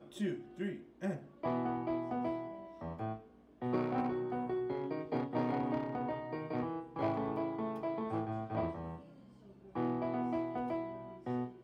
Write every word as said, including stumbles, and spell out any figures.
two, three, and.